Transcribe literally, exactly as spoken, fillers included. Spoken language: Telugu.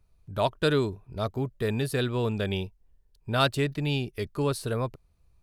డాక్టరు నాకు టెన్నిస్ ఎల్బో ఉందని, నా చేతిని ఎక్కువ శ్రమ